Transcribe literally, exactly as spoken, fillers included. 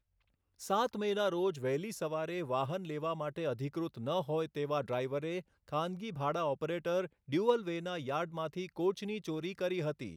સાત મેના રોજ વહેલી સવારે વાહન લેવા માટે અધિકૃત ન હોય તેવા ડ્રાઈવરે ખાનગી ભાડા ઓપરેટર ડ્યુઅલવેના યાર્ડમાંથી કોચની ચોરી કરી હતી.